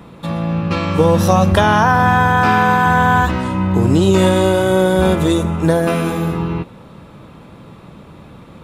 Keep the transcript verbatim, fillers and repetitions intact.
Bokhaka unia vitna